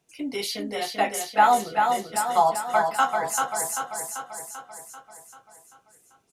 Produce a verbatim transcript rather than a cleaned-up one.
condition that affects bowel movement is called Parkinson.